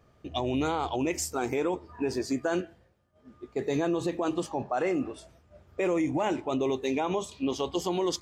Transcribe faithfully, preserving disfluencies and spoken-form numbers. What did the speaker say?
a, una, a un extranjero necesitan que tengan no sé cuántos comparendos, pero igual cuando lo tengamos nosotros somos los